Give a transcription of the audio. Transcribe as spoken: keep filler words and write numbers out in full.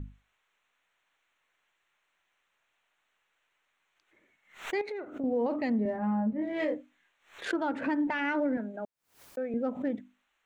但是我感觉啊，就是说到穿搭或者什么的，就是一个会